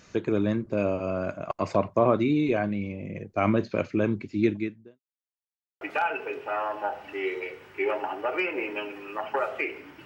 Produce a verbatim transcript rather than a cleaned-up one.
الفكرة اللي انت اثرتها دي يعني اتعملت في افلام كتير جدا. Pensábamos que, que íbamos a andar bien y no, no fue así.